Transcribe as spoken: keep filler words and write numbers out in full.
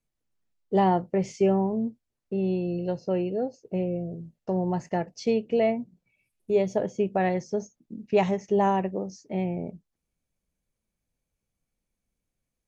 la presión y los oídos, eh, como mascar chicle y eso, sí, para esos viajes largos. eh,